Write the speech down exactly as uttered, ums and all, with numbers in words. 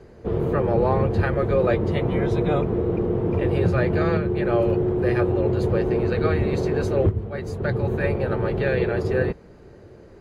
from a long time ago, like ten years ago. And he's like, oh, you know, they have a little display thing. He's like, oh, you see this little white speckle thing? And I'm like, yeah, you know, I see that.